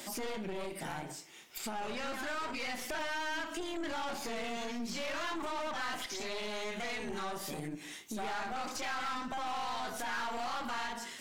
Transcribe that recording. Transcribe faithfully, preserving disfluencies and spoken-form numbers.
Brykać. Co ja zrobię z takim losem? Wzięłam chłopa z krzywym nosem. Ja go chciałam pocałować,